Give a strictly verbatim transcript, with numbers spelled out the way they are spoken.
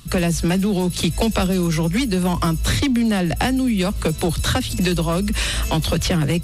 Nicolás Maduro qui comparaît aujourd'hui devant un tribunal à New York pour trafic de drogue, entretien avec